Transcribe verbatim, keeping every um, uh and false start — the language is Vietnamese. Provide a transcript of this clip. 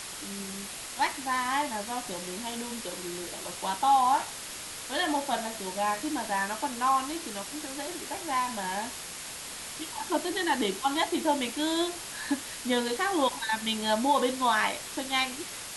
rách da ấy là do kiểu mình hay đun kiểu mình nó quá to ấy. Với là một phần là kiểu gà khi mà gà nó còn non ấy thì nó cũng sẽ dễ bị rách da mà. Thôi tất nhiên là để ngon nhất thì thôi mình cứ nhờ người khác luộc, là mình mua ở bên ngoài cho nhanh.